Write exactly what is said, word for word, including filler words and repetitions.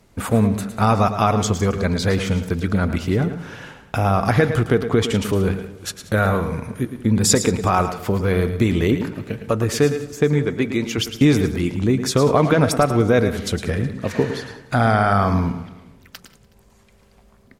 informed other arms of the organization that you're going to be here. Uh, I had prepared questions for the uh, in the second part for the B League, okay. But they said, Themi, the big interest is the B League, so I'm going to start with that if it's okay. Of course. Um,